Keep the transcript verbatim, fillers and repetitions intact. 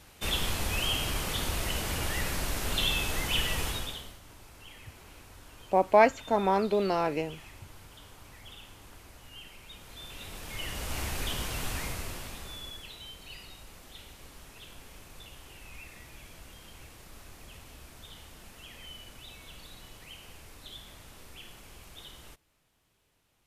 Попасть в команду Нави.